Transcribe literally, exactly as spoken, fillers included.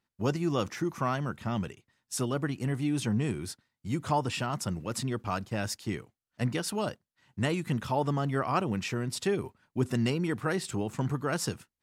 Whether you love true crime or comedy, celebrity interviews or news, you call the shots on what's in your podcast queue. And guess what? Now you can call them on your auto insurance too with the Name Your Price tool from Progressive.